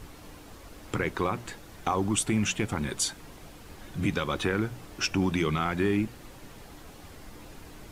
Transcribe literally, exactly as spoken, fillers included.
Preklad Augustín Štefanec. Vydavateľ Štúdio Nádej,